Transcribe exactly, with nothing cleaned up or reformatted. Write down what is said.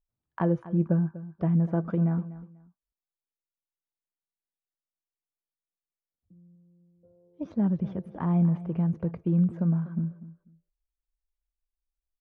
Alles Liebe, deine Sabrina. Ich lade dich jetzt ein, es dir ganz bequem zu machen.